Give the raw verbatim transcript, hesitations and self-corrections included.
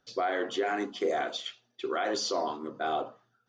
Inspired Johnny Cash to write a song about